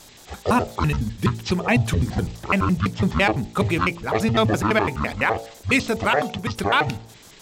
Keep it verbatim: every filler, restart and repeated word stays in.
einen Weg zum Eintunken, einen Weg zum Pferden. Guck, geh weg, lass ihn doch was weg. Ja, bist du dran, du bist dran.